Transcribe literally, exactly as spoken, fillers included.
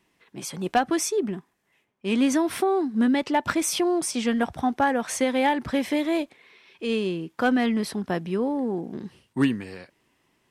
Mais ce n'est pas possible. Et les enfants me mettent la pression si je ne leur prends pas leurs céréales préférées. Et comme elles ne sont pas bio... Oui, mais